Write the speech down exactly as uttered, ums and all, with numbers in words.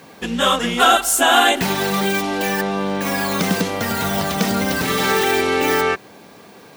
And on the upside,